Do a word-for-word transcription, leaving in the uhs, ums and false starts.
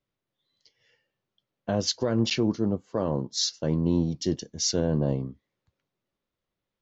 As grandchildren of France, they needed a surname.